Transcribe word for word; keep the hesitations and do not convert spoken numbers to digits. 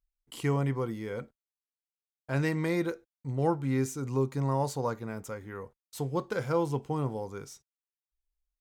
kill anybody yet. And they made Morbius looking also like an anti-hero. So what the hell is the point of all this?